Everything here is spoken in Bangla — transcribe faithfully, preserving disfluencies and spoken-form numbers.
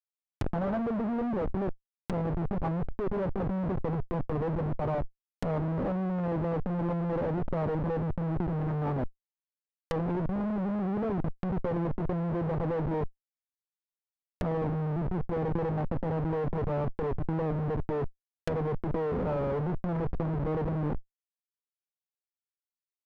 সমাধান বলতে কি বলবো আসলে মানুষকে পরিষ্কার করবে যেন তারা অন্য জায়গার অধিকার এগুলো না নেয়। এই ধরনের জিনিসগুলো পরবর্তীতে আমাদের দেখা যায় যে মাথা চারা দিলে সেগুলো আমাদেরকে পরবর্তীতে